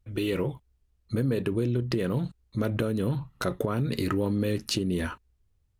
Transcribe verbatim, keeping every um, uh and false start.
Biro me medo wel lutino ma donyo ka kwan i rom me cinia.